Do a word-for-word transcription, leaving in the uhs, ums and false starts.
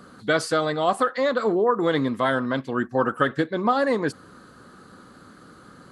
Best-selling author and award-winning environmental reporter Craig Pittman. My name is